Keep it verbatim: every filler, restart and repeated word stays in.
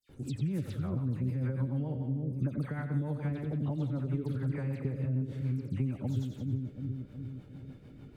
iets meer vertrouwen. En we hebben allemaal met elkaar de mogelijkheid om anders naar de wereld te gaan kijken en dingen anders